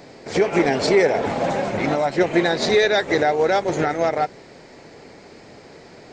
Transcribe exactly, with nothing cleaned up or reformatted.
Innovación financiera, innovación financiera que elaboramos una nueva herramienta